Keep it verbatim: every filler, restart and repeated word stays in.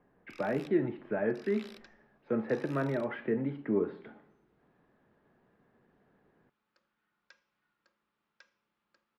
Speichel nicht salzig, sonst hätte man ja auch ständig Durst.